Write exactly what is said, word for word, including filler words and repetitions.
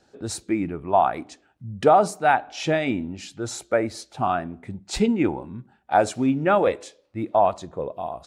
the speed of light, does that change the space-time continuum as we know it? The article asks.